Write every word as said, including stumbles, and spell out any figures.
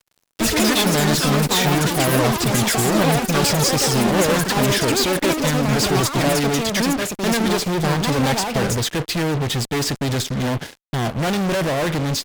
This condition then is going to follow off to be true, and you know, since this is an or, it's going to short circuit, and this will just evaluate to true, and then we just move on to the next part of the script here, which is basically just, you know, uh, running whatever arguments